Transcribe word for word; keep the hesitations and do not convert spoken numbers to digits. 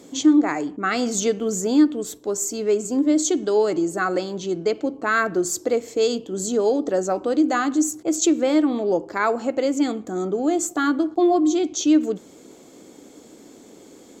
em Xangai. Mais de duzentos possíveis investidores, além de deputados, prefeitos e outras autoridades, estiveram no local representando o Estado com o objetivo